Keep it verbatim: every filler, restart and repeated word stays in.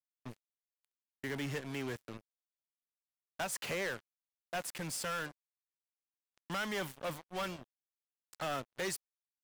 You're going to be hitting me with them. That's care. That's concern. Remind me of, of one uh, baseball